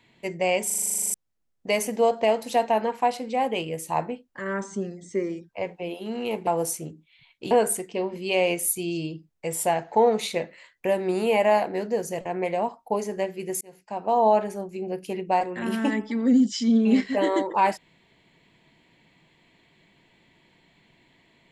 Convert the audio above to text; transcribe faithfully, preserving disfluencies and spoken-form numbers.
Você desce, desce do hotel, tu já tá na faixa de areia, sabe? Ah, sim, sei. É bem legal assim. E nossa, que eu via esse essa concha, pra mim era, meu Deus, era a melhor coisa da vida, assim, eu ficava horas ouvindo aquele barulhinho. Ah, que bonitinho. Então, acho